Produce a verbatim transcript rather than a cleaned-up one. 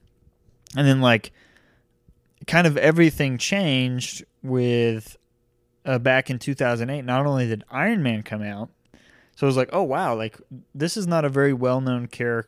And then like kind of everything changed with uh, back in two thousand eight. Not only did Iron Man come out, so it was like, oh wow, like this is not a very well-known char-